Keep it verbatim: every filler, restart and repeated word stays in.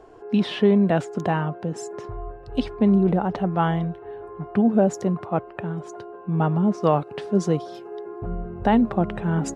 Wie schön, dass du da bist. Ich bin Julia Otterbein und du hörst den Podcast Mama sorgt für sich. Dein Podcast